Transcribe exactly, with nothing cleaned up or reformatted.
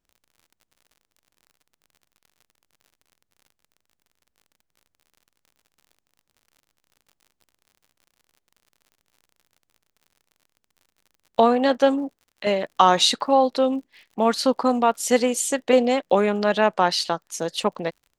Oynadım, eee, aşık oldum. Mortal Kombat serisi beni oyunlara başlattı çok net.